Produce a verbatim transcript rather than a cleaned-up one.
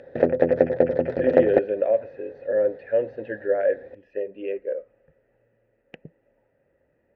Studios and offices are on Town Center Drive in San Diego.